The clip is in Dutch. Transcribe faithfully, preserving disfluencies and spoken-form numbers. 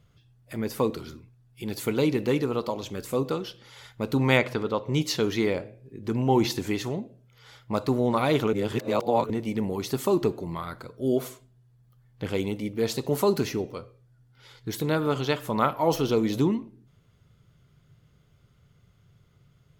en met foto's doen. In het verleden deden we dat alles met foto's, maar toen merkten we dat niet zozeer de mooiste vis won, maar toen won eigenlijk degene die de mooiste foto kon maken, of degene die het beste kon photoshoppen. Dus toen hebben we gezegd van, nou, als we zoiets doen,